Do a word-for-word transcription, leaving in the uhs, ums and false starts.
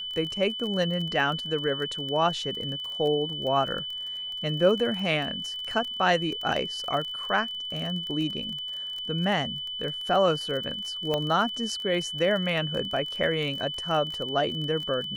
they take the linen down to the river to wash it in the cold water. And though their hands, cut by the ice, are cracked and bleeding, the men, their fellow servants, will not disgrace their manhood by carrying a tub to lighten their burden.